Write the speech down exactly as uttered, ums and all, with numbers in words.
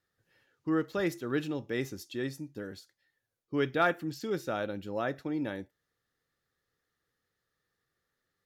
who replaced original bassist Jason Thirsk, who had died from suicide on July twenty-ninth.